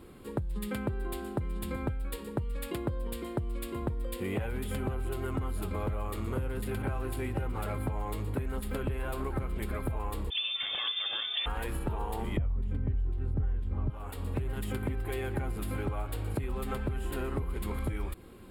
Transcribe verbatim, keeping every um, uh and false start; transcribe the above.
Я відчував, вже нема заборон. Ми розігралися, йде марафон. Ти на столі, а в руках мікрофон. Айсбом. Я хочу більше, ти знаєш, мала. Ти наче квітка, яка зацвіла. Тіло напише рухи двох тіл.